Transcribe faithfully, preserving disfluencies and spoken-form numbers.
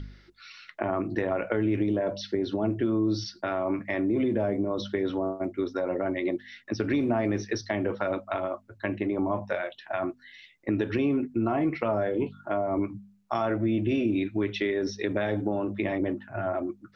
Um, there are early relapse phase one, twos, um, and newly diagnosed phase one, twos that are running. And, and so DREAM nine is, is kind of a, a continuum of that. Um, in the DREAM nine trial, um, R V D, which is a backbone P I M I D um,